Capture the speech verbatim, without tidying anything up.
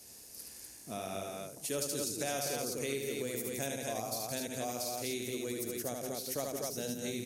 Uh, just as the Passover paved the way for Pentecost, Pentecost paved the way for trumpets, trumpets then paved